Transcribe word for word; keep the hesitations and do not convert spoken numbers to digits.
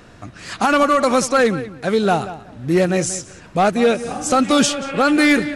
ආනමඩුවට first time ඇවිල්ලා බී එන් S භාතිය සන්තෝෂ් රන්දීර්